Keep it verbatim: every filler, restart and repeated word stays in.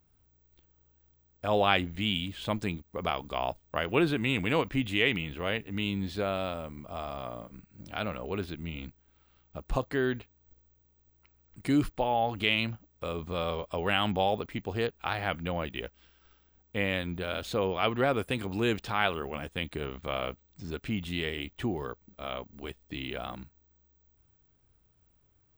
L I V, something about golf, right? What does it mean? We know what P G A means, right? It means, um, uh, I don't know. What does it mean? A puckered goofball game of uh, a round ball that people hit? I have no idea. And uh, so I would rather think of Liv Tyler when I think of uh, the P G A Tour uh, with the um,